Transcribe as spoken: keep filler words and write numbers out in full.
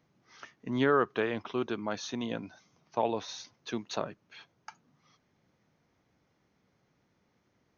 In Europe they include the Mycenaean thallus tomb type.